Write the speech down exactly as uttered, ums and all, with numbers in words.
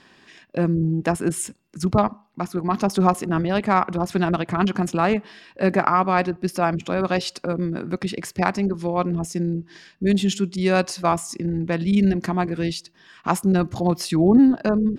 Ähm, das ist super, was du gemacht hast. Du hast in Amerika du hast für 'ne amerikanische Kanzlei, äh, gearbeitet, bist da im Steuerrecht, ähm, wirklich Expertin geworden, hast in München studiert, warst in Berlin im Kammergericht, hast 'ne Promotion, ähm,